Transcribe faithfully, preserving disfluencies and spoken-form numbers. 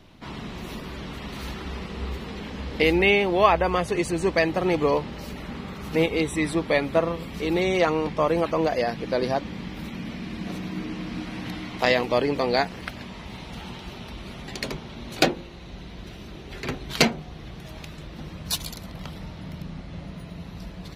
Ini, wow, ada masuk Isuzu Panther nih bro. Nih Isuzu Panther, ini yang touring atau enggak ya? Kita lihat. Tayang touring atau enggak?